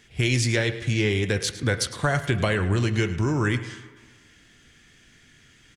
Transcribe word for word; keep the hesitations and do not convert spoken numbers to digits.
hazy I P A that's that's crafted by a really good brewery.